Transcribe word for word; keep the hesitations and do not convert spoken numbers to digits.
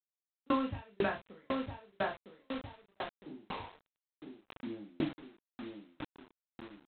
Who is having the best career? Who is having the best career? Who is having the best career?